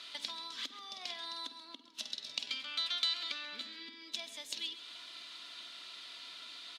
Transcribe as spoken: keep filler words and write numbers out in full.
Mm, just a sweet